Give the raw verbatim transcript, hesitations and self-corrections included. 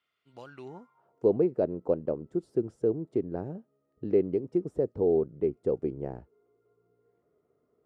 Bó lúa vừa mới gặt còn đọng chút sương sớm trên lá, lên những chiếc xe thồ để trở về nhà.